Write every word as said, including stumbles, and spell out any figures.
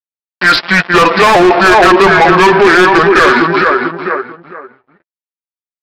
इसकी चर्चा होती है, कहते मंगल को एक घंटे